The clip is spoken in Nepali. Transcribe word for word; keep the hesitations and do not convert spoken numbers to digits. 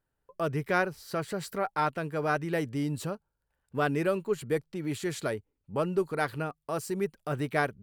अधिकार सशस्त्र आतङ्कवादीलाई दिइन्छ वा निरङ्कुश व्यक्तिविशेषलाई बन्दुक राख्न असीमित अधिकार